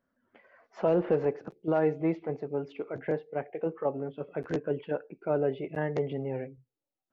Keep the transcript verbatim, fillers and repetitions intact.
Soil physics applies these principles to address practical problems of agriculture, ecology, and engineering.